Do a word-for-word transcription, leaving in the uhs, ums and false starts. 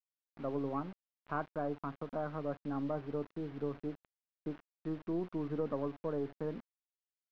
Double one. Third prize পাঁচশো টাকা দশ number zero three zero six six three two two zero double four eight seven.